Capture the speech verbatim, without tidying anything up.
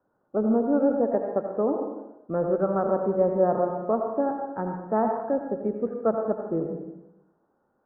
Les mesures d'aquest factor mesuren la rapidesa de resposta en tasques de tipus perceptiu.